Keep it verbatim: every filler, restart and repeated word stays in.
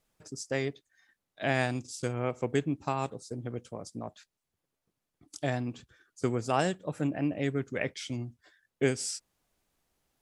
the state, and the forbidden part of the inhibitor is not. And the result of an enabled reaction is